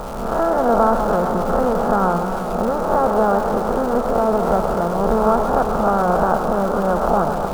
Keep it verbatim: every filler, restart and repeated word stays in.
Of operations pretty strong, and this bad relic is being misguided Dutchman will be washed up tomorrow about zero point.